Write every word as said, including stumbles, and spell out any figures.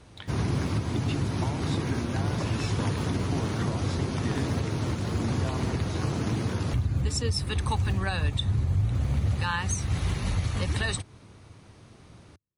It is also the last stop before crossing the This is Witkoppen Road. Guys, they've closed